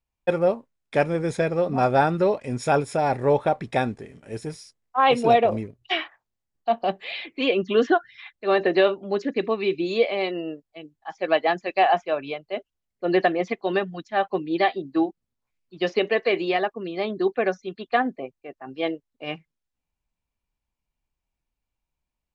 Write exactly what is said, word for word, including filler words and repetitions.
cerdo, carne de cerdo Ajá. nadando en salsa roja picante. Esa es, Ay, esa es la muero. comida. Sí, incluso, te comento, yo mucho tiempo viví en, en Azerbaiyán, cerca hacia Oriente, donde también se come mucha comida hindú. Y yo siempre pedía la comida hindú, pero sin picante, que también es